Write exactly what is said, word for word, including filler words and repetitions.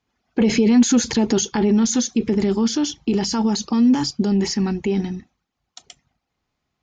Prefieren sustratos arenosos y pedregosos y las aguas hondas donde se mantienen.